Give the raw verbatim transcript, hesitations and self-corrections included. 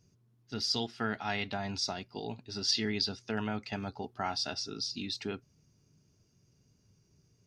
The sulfur-iodine cycle is a series of thermochemical processes used to obtain